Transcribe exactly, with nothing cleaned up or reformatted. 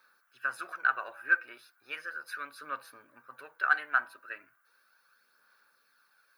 Die versuchen aber auch wirklich, jede Situation zu nutzen, um Produkte an den Mann zu bringen.